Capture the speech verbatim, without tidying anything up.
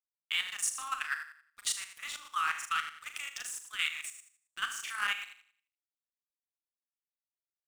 and his father, which they visualize by wicked displays, thus trying